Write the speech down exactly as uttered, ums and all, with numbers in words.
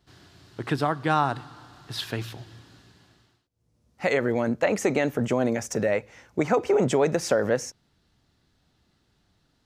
because our God is faithful. Hey everyone, thanks again for joining us today. We hope you enjoyed the service.